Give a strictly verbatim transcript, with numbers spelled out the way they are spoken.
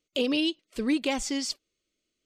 Amy, three guesses.